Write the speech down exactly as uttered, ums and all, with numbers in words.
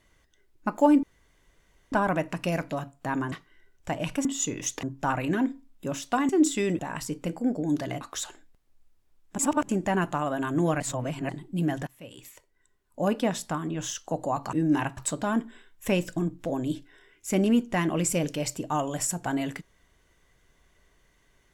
Mä koin tarvetta kertoa tämän, tai ehkä sen syystä tarinan, jostain sen syyntää sitten kun kuuntelee jakson. Mä tapasin tänä talvena nuorisovehnän nimeltä Faith. Oikeastaan, jos koko aika ymmärrät, katsotaan, Faith on poni. Se nimittäin oli selkeästi alle sata neljäkymmentä.